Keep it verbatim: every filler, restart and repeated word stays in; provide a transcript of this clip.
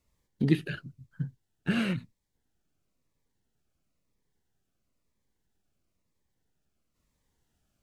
دي في آخر.